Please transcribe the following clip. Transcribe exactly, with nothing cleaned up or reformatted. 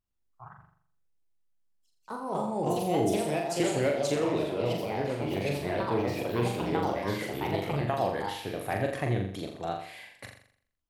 哦，其实其哦，实其实我觉其实其实得我觉得我是我是属于是属于对我是属于我是属于我是属于我是看见照着吃的，凡是看见饼了。